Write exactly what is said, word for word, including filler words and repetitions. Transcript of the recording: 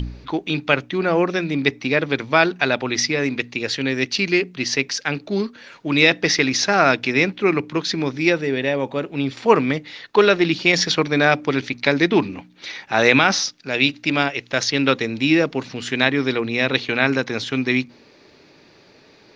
impartió una orden de investigar verbal a la Policía de Investigaciones de Chile, Prisex Ancud, unidad especializada que dentro de los próximos días deberá evacuar un informe con las diligencias ordenadas por el fiscal de turno. Además, la víctima está siendo atendida por funcionarios de la Unidad Regional de Atención de Víctimas